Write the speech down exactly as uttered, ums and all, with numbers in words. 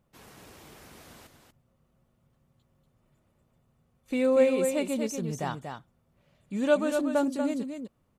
브이오에이 세계뉴스입니다. 유럽을 순방 중인